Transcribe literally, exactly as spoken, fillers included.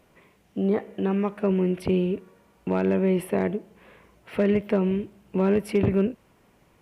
నమ్మకం ఉంచి వల వేశాడు. ఫలితం వల చిలుగు